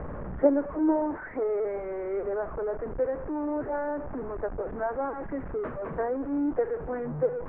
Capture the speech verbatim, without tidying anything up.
Se nos como eh, le bajó la temperatura, fuimos a Cuernavaca, estuvimos ahí, de repente